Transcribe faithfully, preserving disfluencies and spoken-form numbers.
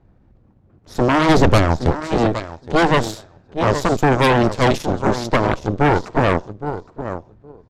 surmise about it, to give us uh, some sort of orientation as we start the book. Well,